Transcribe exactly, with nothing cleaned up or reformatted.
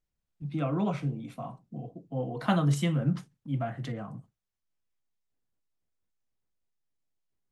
比较弱势的一方。我我我看到的新闻一般是这样的。